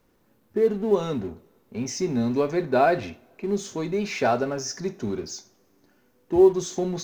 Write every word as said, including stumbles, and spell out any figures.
perdoando, ensinando a verdade que nos foi deixada nas Escrituras. Todos fomos